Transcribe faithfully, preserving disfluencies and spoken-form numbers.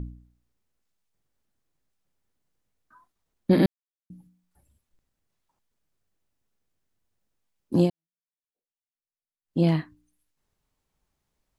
Mm-mm. Iya, iya.